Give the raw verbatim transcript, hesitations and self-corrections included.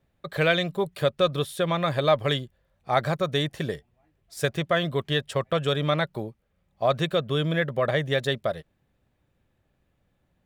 ଖେଳାଳିଙ୍କୁ କ୍ଷତ ଦୃଶ୍ୟମାନ ହେଲା ଭଳି ଆଘାତ ଦେଇଥିଲେ ସେଥିପାଇଁ ଗୋଟିଏ ଛୋଟ ଜୋରିମାନାକୁ ଅଧିକ ଦୁଇ ମିନିଟ୍ ବଢ଼ାଇ ଦିଆଯାଇପାରେ ।